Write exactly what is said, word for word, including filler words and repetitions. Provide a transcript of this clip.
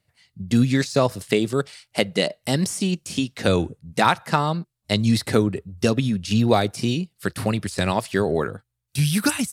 Do yourself a favor, head to m c t co dot com and use code W G Y T for twenty percent off your order. Do you guys